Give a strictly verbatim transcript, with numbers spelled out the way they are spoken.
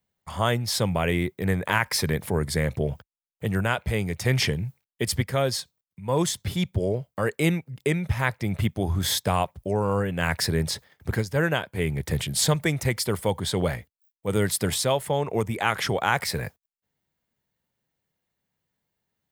behind somebody in an accident, for example, and you're not paying attention, it's because most people are in, impacting people who stop or are in accidents because they're not paying attention. Something takes their focus away, whether it's their cell phone or the actual accident.